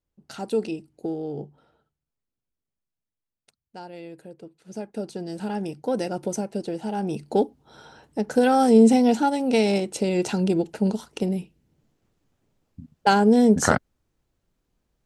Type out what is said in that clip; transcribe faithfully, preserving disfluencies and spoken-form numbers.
가족이 있고, 나를 그래도 보살펴주는 사람이 있고, 내가 보살펴줄 사람이 있고, 그런 인생을 사는 게 제일 장기 목표인 것 같긴 해. 나는 지, 그러니까